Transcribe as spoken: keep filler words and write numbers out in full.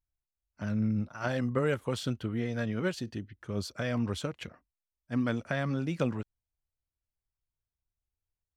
And I'm very accustomed to be in a university because I am researcher. I'm a, I am legal researcher.